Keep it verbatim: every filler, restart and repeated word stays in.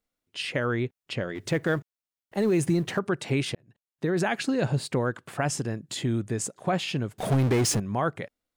cherry, cherry ticker. Anyways, the interpretation. There is actually a historic precedent to this question of Coinbase and market.